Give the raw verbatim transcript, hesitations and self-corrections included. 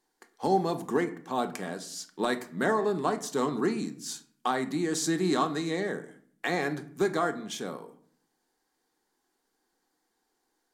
Home of great podcasts like Marilyn Lightstone Reads, Idea City on the Air, and The Garden Show.